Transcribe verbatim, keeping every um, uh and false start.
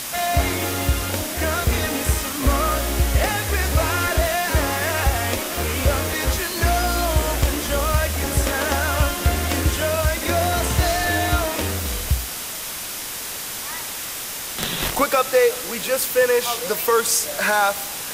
Quick update, we just finished the first half